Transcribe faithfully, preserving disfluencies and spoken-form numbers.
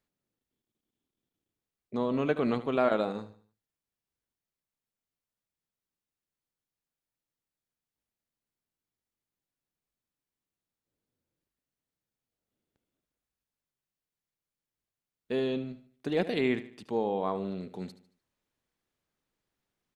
No, no le conozco la verdad. Eh, ¿te llegaste a ir tipo a un, con-